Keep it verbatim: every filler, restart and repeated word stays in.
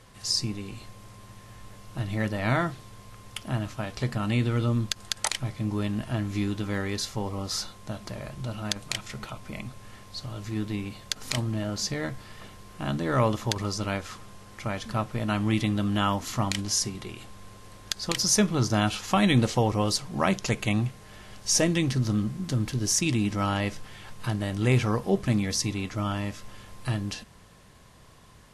C D. And here they are, and if I click on either of them I can go in and view the various photos that, uh, that I have after copying. So I'll view the thumbnails here, and there are all the photos that I've tried to copy, and I'm reading them now from the C D. So it's as simple as that, finding the photos, right clicking, sending to them, them to the C D drive, and then later opening your C D drive and